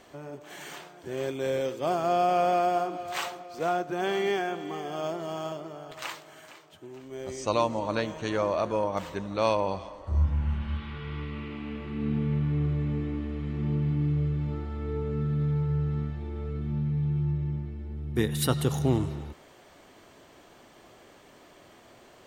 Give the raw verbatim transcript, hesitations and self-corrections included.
دل غم زده من. السلام علیک یا ابا عبدالله. بعثت خون.